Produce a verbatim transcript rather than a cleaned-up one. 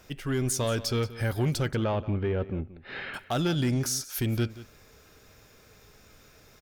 Patreon-Seite heruntergeladen werden. Alle Links findet